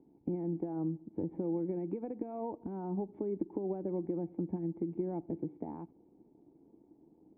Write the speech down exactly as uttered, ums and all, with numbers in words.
And um, so we're going to give it a go. Uh, hopefully the cool weather will give us some time to gear up as a staff.